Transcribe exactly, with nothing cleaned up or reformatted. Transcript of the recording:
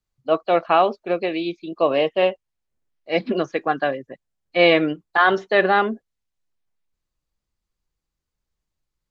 Doctor House creo que vi cinco veces, eh, no sé cuántas veces. Em, Amsterdam,